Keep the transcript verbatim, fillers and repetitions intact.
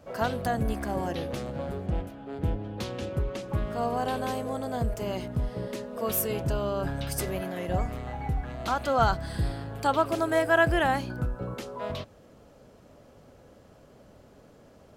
簡単に変わる。変わらないものなんて香水と口紅の色、あとはタバコの銘柄ぐらい。